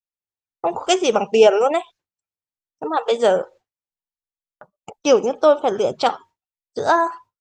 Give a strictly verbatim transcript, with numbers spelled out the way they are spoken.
Không có cái gì bằng tiền luôn ấy. Nhưng mà bây giờ, kiểu như, tôi phải lựa chọn giữa